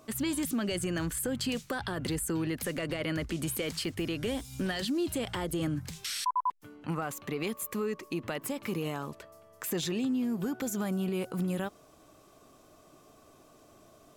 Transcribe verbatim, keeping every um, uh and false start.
В связи с магазином в Сочи по адресу улица Гагарина, пятьдесят четыре Г нажмите один. Вас приветствует Ипотека Риэлт. К сожалению, вы позвонили в неработающий